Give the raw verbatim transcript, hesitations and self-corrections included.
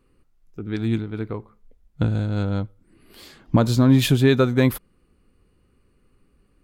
Dat willen jullie, wil ik ook. Uh, maar het is nou niet zozeer dat ik denk...